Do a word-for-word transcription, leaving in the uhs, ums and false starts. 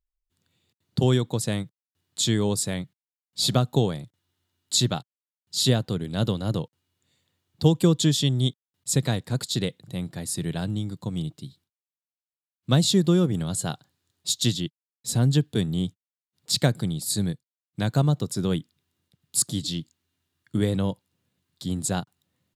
東横線、中央線、芝公園、千葉、シアトルなどなど、東京を中心に世界各地で展開するランニングコミュニティ。毎週土曜日の朝しちじさんじゅっぷんに近くに住む仲間と集い、築地、上野、銀座、